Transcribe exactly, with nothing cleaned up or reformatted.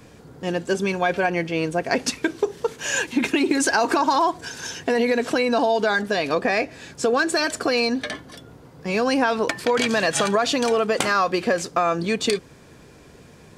And it doesn't mean wipe it on your jeans like I do. You're going to use alcohol, and then you're going to clean the whole darn thing, okay? So once that's clean, and you only have forty minutes. So I'm rushing a little bit now because um, YouTube...